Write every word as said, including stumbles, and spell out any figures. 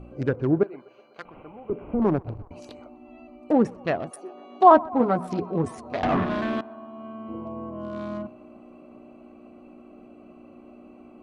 I da te uverim kako sam uvek samo na tebe mislio. Uspeo si. Potpuno si uspeo.